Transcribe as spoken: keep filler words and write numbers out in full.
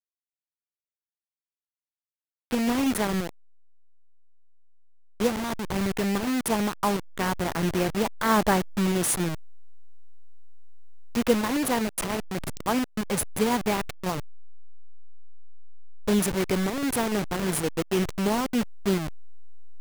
Gemeinsame. Wir haben eine gemeinsame Aufgabe, an der wir arbeiten müssen. Die gemeinsame Zeit mit Freunden ist sehr wertvoll. Unsere gemeinsame Reise beginnt morgen früh.